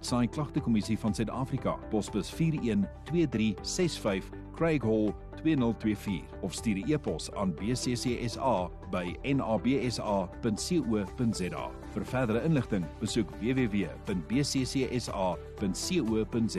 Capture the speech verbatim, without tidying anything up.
Saai Klagtekommissie van Suid-Afrika, posbus vier een twee drie ses vyf, Craig Hall twee nul twee vier of stuur die e-pos aan b c c s a by n a b s a punt co punt z a. Vir verdere inligting besoek w w w punt b c c s a punt co punt z a.